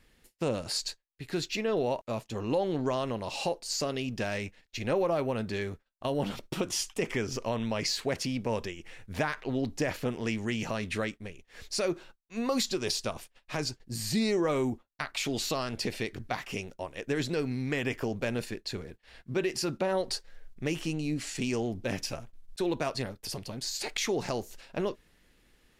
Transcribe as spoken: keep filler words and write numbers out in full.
first. Because do you know what? After a long run on a hot, sunny day, do you know what I want to do? I want to put stickers on my sweaty body. That will definitely rehydrate me. So most of this stuff has zero actual scientific backing on it. There is no medical benefit to it. But it's about making you feel better. It's all about, you know, sometimes sexual health. And look,